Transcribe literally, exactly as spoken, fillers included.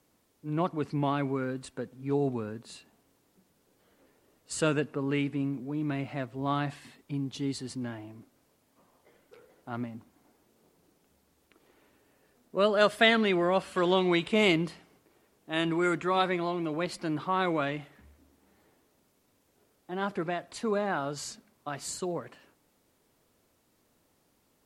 not with my words, but your words, so that believing we may have life in Jesus' name. Amen. Well, our family were off for a long weekend, and we were driving along the Western Highway, and after about two hours, I saw it.